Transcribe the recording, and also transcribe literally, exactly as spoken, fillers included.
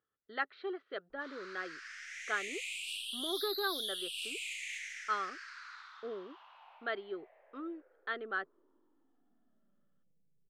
లక్షల శబ్దాలు ఉన్నాయి, కాని మూగగా ఉన్న వ్యక్తి ఆ, ఊ మరియు మ్ అని మాత్రమే